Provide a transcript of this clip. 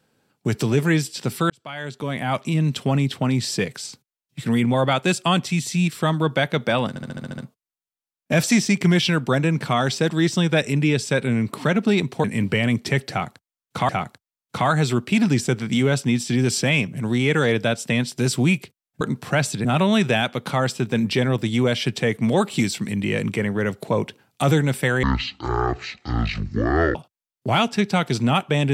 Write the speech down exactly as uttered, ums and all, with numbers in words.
with deliveries to the first buyers going out in twenty twenty-six. You can read more about this on T C from Rebecca Bellin. F C C Commissioner Brendan Carr said recently that India set an incredibly important in banning TikTok. Carr, Carr has repeatedly said that the U S needs to do the same and reiterated that stance this week. Important precedent. Not only that, but Carr said that in general the U S should take more cues from India in getting rid of, quote, other nefarious apps as well. While TikTok is not banned